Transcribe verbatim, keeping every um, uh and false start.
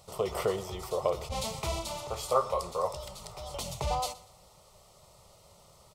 Play Crazy Frog. Press start button, bro.